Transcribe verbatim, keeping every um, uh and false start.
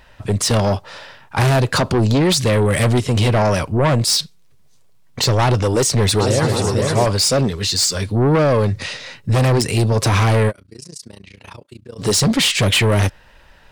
until I had a couple of years there where everything hit all at once. So a lot of the listeners were there. there. All of a sudden, it was just like, whoa. And then I was able to hire a business manager to help me build this infrastructure where I